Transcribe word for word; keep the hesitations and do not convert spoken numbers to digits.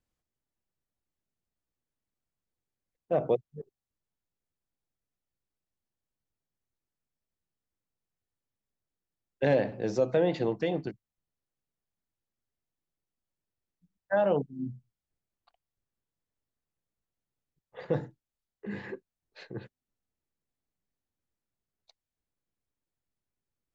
Tá, pode. É, exatamente, não tem outro. Cara,